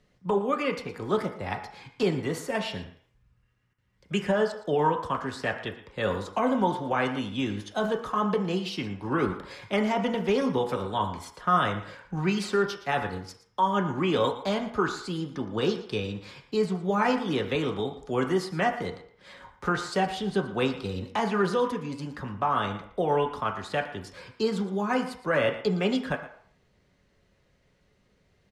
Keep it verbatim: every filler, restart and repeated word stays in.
But we're going to take a look at that in this session. Because oral contraceptive pills are the most widely used of the combination group and have been available for the longest time, research evidence on real and perceived weight gain is widely available for this method. Perceptions of weight gain as a result of using combined oral contraceptives is widespread in many countries.